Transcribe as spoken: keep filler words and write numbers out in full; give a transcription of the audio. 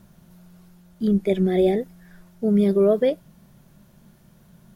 Intermareal, Umiagrove,